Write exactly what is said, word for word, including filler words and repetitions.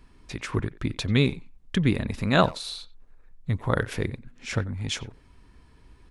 Which would it be to me to be anything else? Inquired Fagin, shrugging his shoulders.